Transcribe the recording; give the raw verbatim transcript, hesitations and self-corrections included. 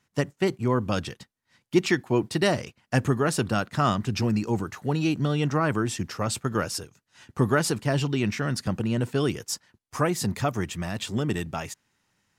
that fit your budget. Get your quote today at Progressive dot com to join the over twenty-eight million drivers who trust Progressive. Progressive Casualty Insurance Company and Affiliates. Price and coverage match limited by...